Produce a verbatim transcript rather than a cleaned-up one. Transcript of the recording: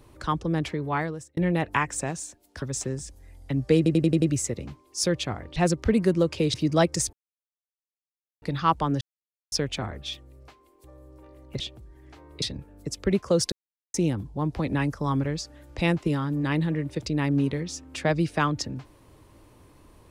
complimentary wireless internet access, services, and baby babysitting. Surcharge. It has a pretty good location. If you'd like to, you can hop on the surcharge. It's pretty close to Colosseum, one point nine kilometers, Pantheon, nine hundred fifty-nine meters, Trevi Fountain,